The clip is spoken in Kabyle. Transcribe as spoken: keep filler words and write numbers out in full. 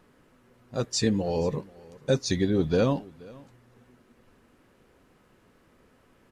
Ad timɣur, ad tegduda.